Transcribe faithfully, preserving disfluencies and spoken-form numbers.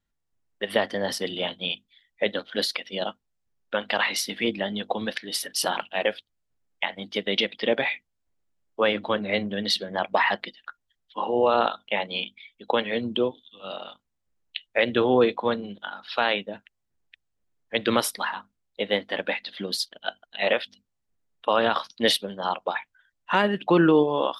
بالذات الناس اللي يعني عندهم فلوس كثيرة. البنك راح يستفيد لأنه يكون مثل الاستثمار، عرفت؟ يعني أنت إذا جبت ربح ويكون عنده نسبة من الأرباح حقتك، فهو يعني يكون عنده آه، عنده هو يكون آه، فايدة، عنده مصلحة إذا أنت ربحت فلوس، آه، عرفت؟ فهو ياخذ نسبة من الأرباح. هذا تقول له